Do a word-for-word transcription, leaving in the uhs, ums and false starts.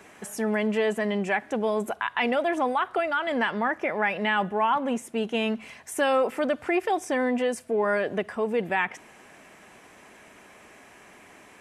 Syringes and injectables. I know there's a lot going on in that market right now, broadly speaking. So for the pre-filled syringes for the COVID vaccine,